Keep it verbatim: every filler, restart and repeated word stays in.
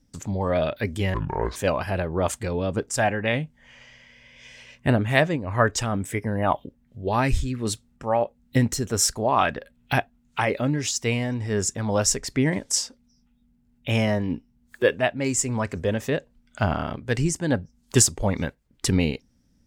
more, uh, again, I felt I had a rough go of it Saturday. And I'm having a hard time figuring out why he was brought into the squad. I, I understand his M L S experience, and that that may seem like a benefit, uh, but he's been a disappointment to me